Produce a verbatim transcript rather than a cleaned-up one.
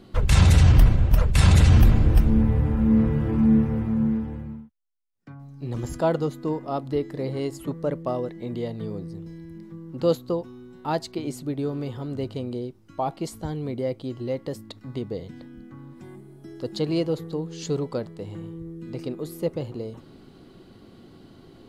नमस्कार दोस्तों, आप देख रहे हैं सुपर पावर इंडिया न्यूज़। दोस्तों, आज के इस वीडियो में हम देखेंगे पाकिस्तान मीडिया की लेटेस्ट डिबेट। तो चलिए दोस्तों शुरू करते हैं, लेकिन उससे पहले